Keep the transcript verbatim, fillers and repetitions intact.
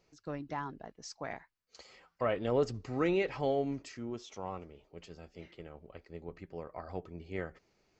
is going down by the square. All right, now let's bring it home to astronomy, which is, I think, you know, I think what people are, are hoping to hear.